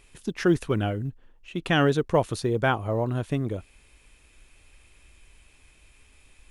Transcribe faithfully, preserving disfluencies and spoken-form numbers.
If the truth were known, she carries a prophecy about her on her finger.